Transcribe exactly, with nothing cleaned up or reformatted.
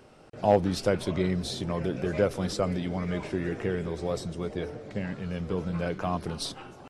All of these types of games, you know, they're, they're definitely some that you want to make sure you're carrying those lessons with you and then building that confidence.